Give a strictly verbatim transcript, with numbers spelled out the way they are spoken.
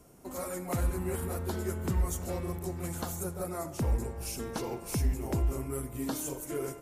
qarang mayli mehnatimga pulmas qonim to'plang xasta tanam joli qushim jol qushingni odamlarga insof kerak